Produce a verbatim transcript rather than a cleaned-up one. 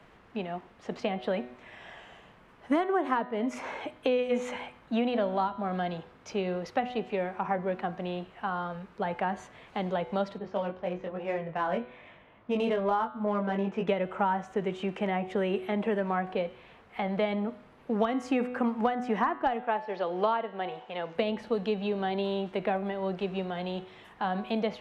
you know, substantially. Then what happens is you need a lot more money to, especially if you're a hardware company um, like us and like most of the solar plays that were here in the Valley, you need a lot more money to get across so that you can actually enter the market. And then once you've com once you have got across, there's a lot of money. You know, banks will give you money, the government will give you money, um, industry